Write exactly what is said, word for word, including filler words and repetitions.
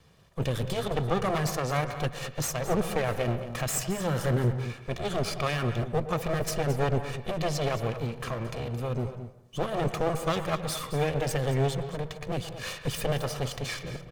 Und der regierende Bürgermeister sagte, es sei unfair, wenn Kassiererinnen mit ihren Steuern die Oper finanzieren würden, in die sie ja wohl eh kaum gehen würden. So einen Tonfall gab es früher in der seriösen Politik nicht. Ich finde das richtig schlimm.